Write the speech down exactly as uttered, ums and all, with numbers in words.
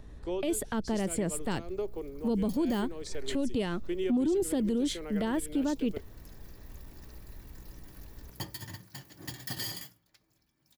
S आकाराचे असतात व बहुधा छोट्या मुरुम सदृश डास किंवा कीट